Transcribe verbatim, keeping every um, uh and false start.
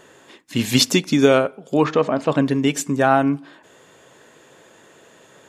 wie wichtig dieser Rohstoff einfach in den nächsten Jahren